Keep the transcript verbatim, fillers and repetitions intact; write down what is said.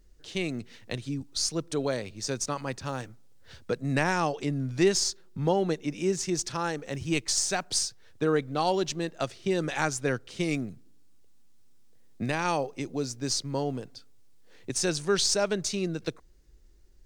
king, and he slipped away. He said, it's not my time. But now, in this moment, it is his time, and he accepts their acknowledgement of him as their king. Now it was this moment. It says, verse seventeen, that the